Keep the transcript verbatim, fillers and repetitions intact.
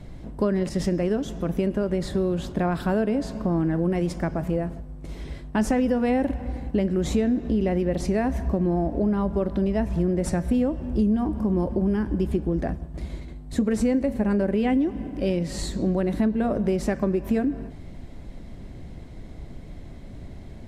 con el sesenta y dos por ciento de sus trabajadores con alguna discapacidad. Han sabido ver la inclusión y la diversidad como una oportunidad y un desafío y no como una dificultad. Su presidente, Fernando Riaño, es un buen ejemplo de esa convicción